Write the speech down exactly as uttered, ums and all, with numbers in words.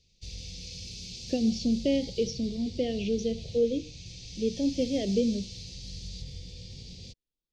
Comme son père et son grand-père Joseph Rollet, il est enterré à Bénaud.